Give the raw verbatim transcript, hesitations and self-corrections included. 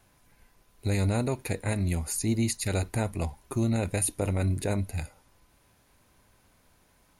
Leonardo kaj Anjo sidis ĉe la tablo kune vespermanĝante.